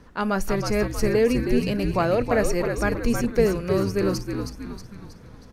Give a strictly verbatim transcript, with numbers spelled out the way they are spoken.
a MasterChef Celebrity en Ecuador para ser partícipe de uno de los